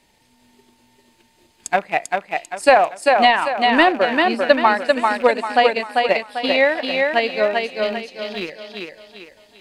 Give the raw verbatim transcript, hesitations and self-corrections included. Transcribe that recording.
Okay, okay, okay. So, so now, so, remember, remember, the mark, the mark where the clay gets thick here, here, and clay goes in here, here, here.